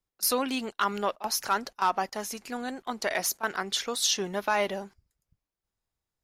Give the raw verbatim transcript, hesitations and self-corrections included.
So liegen am Nordostrand Arbeitersiedlungen und der S-Bahn-Anschluss Schöneweide.